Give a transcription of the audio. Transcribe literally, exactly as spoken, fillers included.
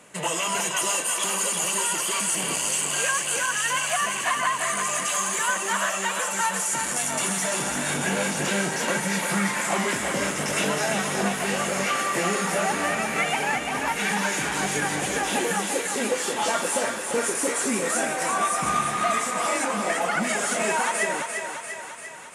sixteen